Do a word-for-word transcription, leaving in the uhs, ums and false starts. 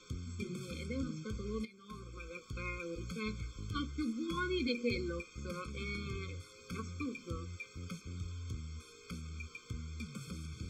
Quindi, ed è uno scatolone enorme in realtà, perché sono più buoni dei Kellogg's, è assurdo.